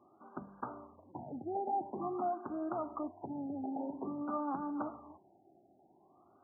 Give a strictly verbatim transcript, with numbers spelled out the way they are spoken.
नजरों को छीन लिया